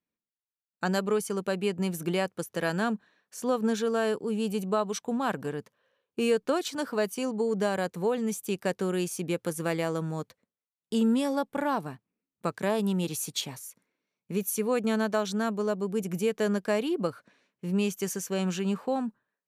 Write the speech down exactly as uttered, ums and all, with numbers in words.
Она бросила победный взгляд по сторонам, словно желая увидеть бабушку Маргарет. Её точно хватил бы удар от вольностей, которые себе позволяла Мод. Имела право, по крайней мере сейчас. Ведь сегодня она должна была бы быть где-то на Карибах вместе со своим женихом,